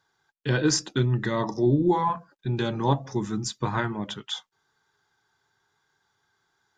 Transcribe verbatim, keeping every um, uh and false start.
Er ist in Garoua in der Nordprovinz beheimatet.